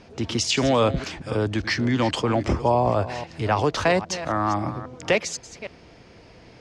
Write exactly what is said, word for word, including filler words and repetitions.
Des questions euh, euh, de cumul entre l'emploi et la retraite, un texte